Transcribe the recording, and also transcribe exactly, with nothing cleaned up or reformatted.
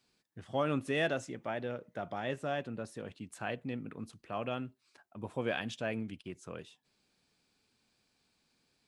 Wir freuen uns sehr, dass ihr beide dabei seid und dass ihr euch die Zeit nehmt, mit uns zu plaudern. Aber bevor wir einsteigen, wie geht's euch?